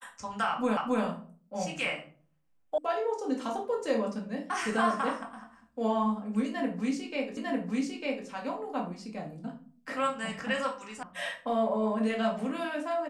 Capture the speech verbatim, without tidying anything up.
정답. 뭐야, 뭐야. 어. 시계. 어, 빨리 맞췄네. 다섯 번째에 맞췄네? 대단한데? 와, 우리나라 물시계, 우리나라 물시계, 그 자격로가 물시계 아닌가? 그렇네. 그래서 물이 사. 어, 어, 내가 물을 사용